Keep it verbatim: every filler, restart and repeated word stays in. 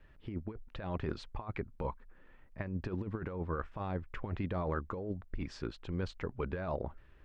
He whipped out his pocketbook and delivered over five twenty-dollar gold pieces to Mister Waddell.